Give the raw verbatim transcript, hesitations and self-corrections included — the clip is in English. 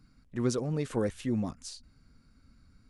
It was only for a few months.